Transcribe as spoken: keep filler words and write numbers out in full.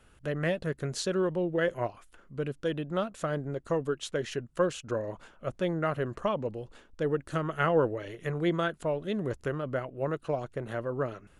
They met a considerable way off, but if they did not find in the coverts they should first draw, a thing not improbable, they would come our way, and we might fall in with them about one o'clock and have a run.